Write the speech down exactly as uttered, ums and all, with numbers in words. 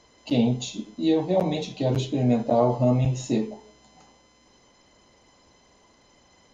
quente e eu realmente quero experimentar o ramen seco.